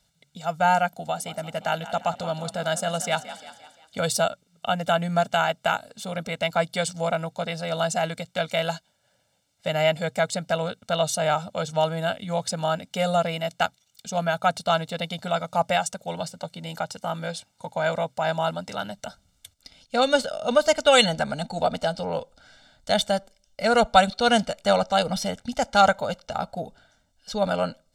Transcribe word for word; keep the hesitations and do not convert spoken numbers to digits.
ihan väärä kuva siitä, mitä täällä nyt tapahtuu. Mä muistan jotain sellaisia, joissa annetaan ymmärtää, että suurin piirtein kaikki olisi vuorannut kotinsa jollain säilyketölkeillä Venäjän hyökkäyksen pelossa ja olisi valmiina juoksemaan kellariin, että Suomea katsotaan nyt jotenkin kyllä aika kapeasta kulmasta. Toki niin katsotaan myös koko Eurooppaa ja maailmantilannetta. Ja on myös, on myös ehkä toinen tämmöinen kuva, mitä on tullut tästä, että Eurooppa on niin toden teolla tajunnut sen, että mitä tarkoittaa, kun Suomella on